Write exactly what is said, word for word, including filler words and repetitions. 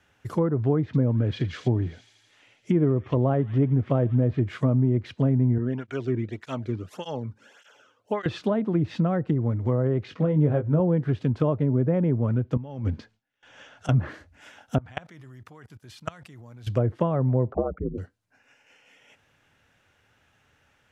record a voicemail message for you. Either a polite, dignified message from me explaining your inability to come to the phone, or a slightly snarky one where I explain you have no interest in talking with anyone at the moment. I'm, I'm happy to report that the snarky one is by far more popular.